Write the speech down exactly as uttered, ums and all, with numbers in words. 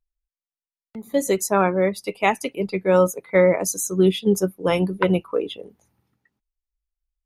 In physics, however, stochastic integrals occur as the solutions of Langevin equations.